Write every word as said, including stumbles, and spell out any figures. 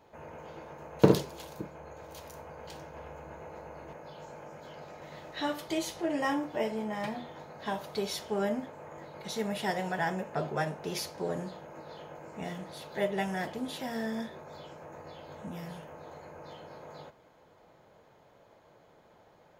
Half teaspoon lang, pwede na. Half teaspoon. Kasi masyadong marami pag one teaspoon. Yan, spread lang natin siya. Yan.